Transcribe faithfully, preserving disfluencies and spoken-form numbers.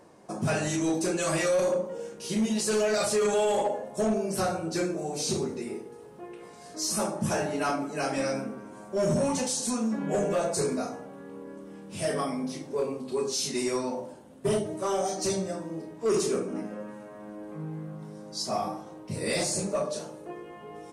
팔이국 점령하여 김일성을 앞세우고 공산정부 세울 때에 삼팔 이남 이라면 우호적순 온갖 정당 해방기권 도취되어 백가쟁령 어지럽네. 사 대생각자